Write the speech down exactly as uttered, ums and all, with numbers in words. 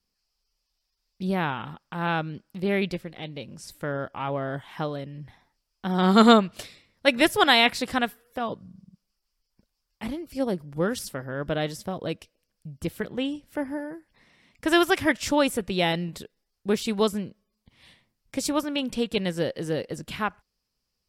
Yeah, um, very different endings for our Helen. Um, like this one, I actually kind of felt, I didn't feel like worse for her, but I just felt like differently for her. Because it was like her choice at the end where she wasn't, because she wasn't being taken as a, as a, as a cap.